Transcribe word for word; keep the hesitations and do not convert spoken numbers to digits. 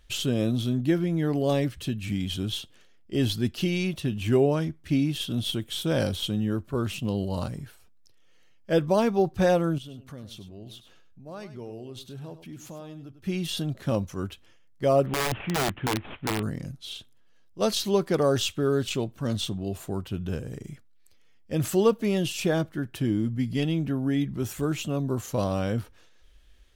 sins and giving your life to Jesus is the key to joy, peace, and success in your personal life. At Bible Patterns and Principles, my goal is to help you find the peace and comfort God wants you to experience. Let's look at our spiritual principle for today. In Philippians chapter two, beginning to read with verse number five,